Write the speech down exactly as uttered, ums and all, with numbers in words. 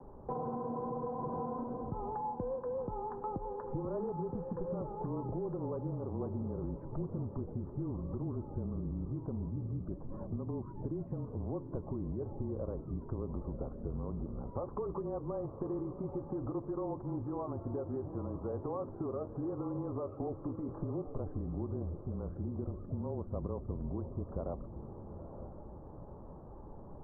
В феврале две тысячи пятнадцатого года Владимир Владимирович Путин посетил с дружественным визитом Египет, но был встречен вот такой версией российского государственного гимна. Поскольку ни одна из террористических группировок не взяла на себя ответственность за эту акцию, расследование зашло в тупик. И вот прошли годы, и наш лидер снова собрался в гости к арабским.